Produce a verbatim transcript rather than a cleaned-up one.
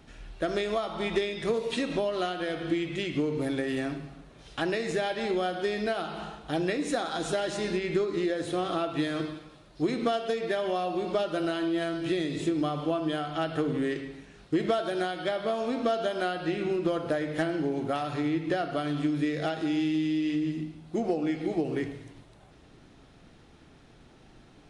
Tamewa Bidin to Pibola de Bidigo Belayan, Anezari Wadena, Anesa Asashi do Iaswan Abian, we bought the Dawa, we bought the Nanyan Pin, Suma Bomia Atoye, we bought the Nagaban, we bought the Nadi, do Daikango, Gahi, Daban, Jude Ai, Guboli, Guboli.